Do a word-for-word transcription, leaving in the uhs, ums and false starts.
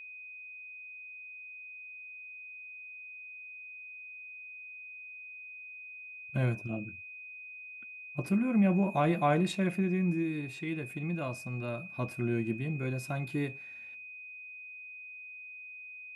Evet abi. Hatırlıyorum ya, bu Ay- Aile Şerefi dediğin di- şeyi de, filmi de aslında hatırlıyor gibiyim. Böyle sanki